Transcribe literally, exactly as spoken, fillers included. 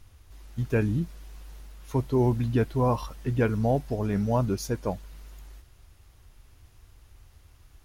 Italie: photo obligatoire également pour les moins de sept ans.